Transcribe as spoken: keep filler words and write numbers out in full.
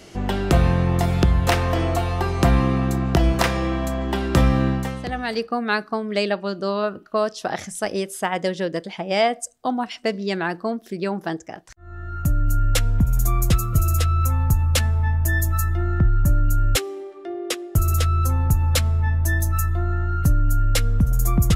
السلام عليكم، معكم ليلى بودور، كوتش وأخصائية السعادة وجودة الحياة، ومرحبا بيا معكم في اليوم أربعة وعشرين.